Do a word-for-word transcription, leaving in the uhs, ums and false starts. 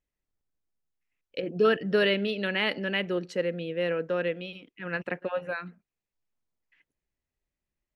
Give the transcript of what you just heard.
E do, do re mi non è, non è dolce re mi, vero? Do re mi è un'altra cosa?